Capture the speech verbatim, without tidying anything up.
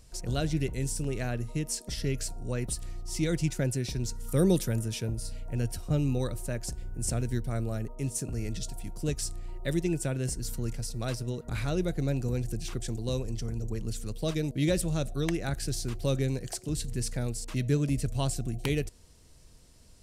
It allows you to instantly add hits, shakes, wipes, C R T transitions, thermal transitions, and a ton more effects inside of your timeline instantly in just a few clicks. Everything inside of this is fully customizable. I highly recommend going to the description below and joining the waitlist for the plugin, where you guys will have early access to the plugin, exclusive discounts, the ability to possibly beta